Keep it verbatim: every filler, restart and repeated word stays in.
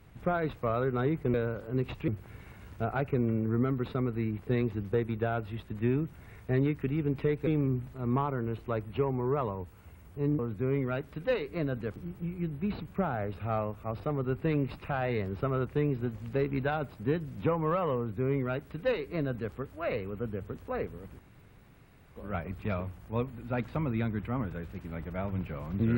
Surprise, Father. Now, you can, uh, an extreme. Uh, I can remember some of the things that Baby Dodds used to do, and you could even take a, a modernist like Joe Morello, and was doing right today in a different... You'd be surprised how, how some of the things tie in. Some of the things that Baby Dodds did, Joe Morello is doing right today in a different way, with a different flavor. Right, Joe. Well, like some of the younger drummers, I was thinking, like of Alvin Jones. Mm-hmm.